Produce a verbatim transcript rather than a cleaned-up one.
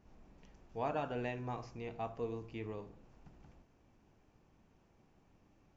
what are the landmarks near Upper Wilkie Road